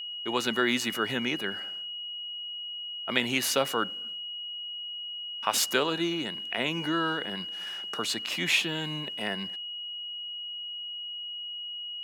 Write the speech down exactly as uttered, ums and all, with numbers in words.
It wasn't very easy for him either. I mean, he suffered hostility and anger and persecution and